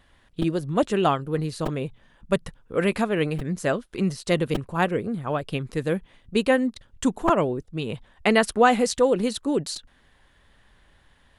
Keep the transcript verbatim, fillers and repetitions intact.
He was much alarmed when he saw me, but recovering himself, instead of inquiring how I came thither, began to quarrel with me, and ask why I stole his goods.